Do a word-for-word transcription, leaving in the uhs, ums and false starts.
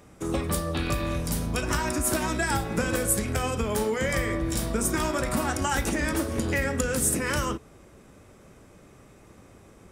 But I just found out that it's the other way. There's nobody quite like him in this town.